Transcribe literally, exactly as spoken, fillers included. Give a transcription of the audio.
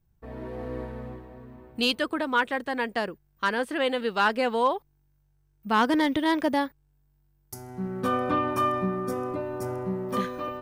నీతో కూడా మాట్లాడతానంటారు. అనవసరమైనవి వాగావో. బాగానంటున్నాను కదా.